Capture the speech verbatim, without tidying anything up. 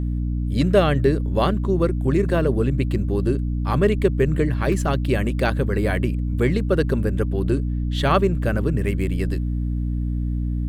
இந்த ஆண்டு வான்கூவர் குளிர்கால ஒலிம்பிக்கின் போது அமெரிக்க பெண்கள் ஐஸ் ஹாக்கி அணிக்காக விளையாடி வெள்ளிப் பதக்கம் வென்றபோது ஷாவின் கனவு நிறைவேறியது.